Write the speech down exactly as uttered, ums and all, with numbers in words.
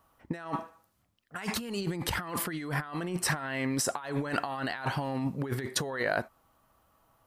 Now, I can't even count for you how many times I went on At Home with Victoria.